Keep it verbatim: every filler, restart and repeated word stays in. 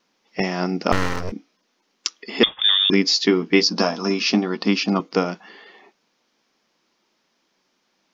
and uh, it leads to vasodilation, irritation of the